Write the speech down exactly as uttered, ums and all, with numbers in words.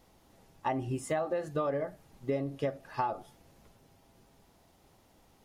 And his eldest daughter then kept house.